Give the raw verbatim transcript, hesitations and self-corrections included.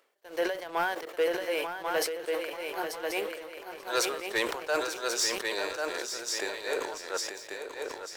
Atender las llamadas de P L D, las que importantes, las que importantes,